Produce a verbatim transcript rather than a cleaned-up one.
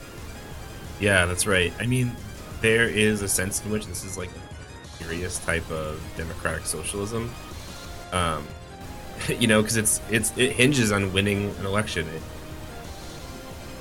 Yeah, that's right. I mean, there is a sense in which this is like a serious type of democratic socialism. Um, you know, because it's it's it hinges on winning an election. It,